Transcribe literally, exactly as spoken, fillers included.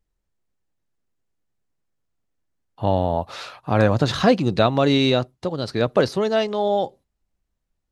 ああ、あれ、私、ハイキングってあんまりやったことないですけど、やっぱりそれなりの